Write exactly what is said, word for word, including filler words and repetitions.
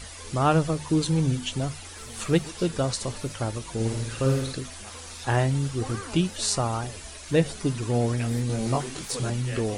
Marva Kuzminichna flicked the dust off the clavichord and closed it, and with a deep sigh left the drawing room and locked its main door.